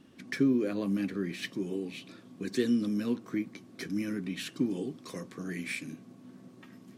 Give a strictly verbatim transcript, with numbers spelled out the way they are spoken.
two elementary schools within the Mill Creek Community School Corporation.